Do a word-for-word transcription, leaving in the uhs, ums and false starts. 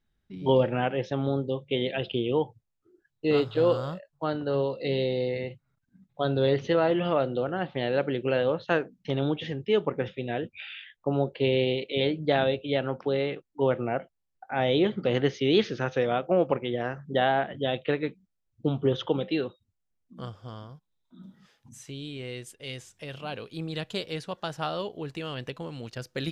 Sí. gobernar ese mundo que, al que llegó. Y de hecho, Ajá. cuando, eh, cuando él se va y los abandona, al final de la película de Osa, tiene mucho sentido, porque al final, como que él ya ve que ya no puede gobernar a ellos, entonces decidirse, o sea, se va como porque ya, ya, ya cree que cumplió su cometido. Ajá. Sí, es, es, es raro. Y mira que eso ha pasado últimamente como en muchas